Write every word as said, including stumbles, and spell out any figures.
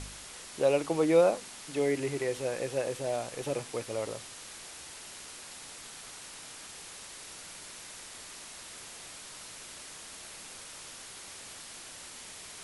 De hablar como Yoda, yo elegiría esa, esa, esa, esa respuesta, la verdad.